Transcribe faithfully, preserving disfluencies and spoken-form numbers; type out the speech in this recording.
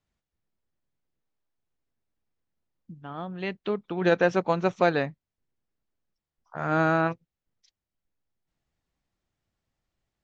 नाम ले तो टूट जाता है, ऐसा कौन सा फल है? आ,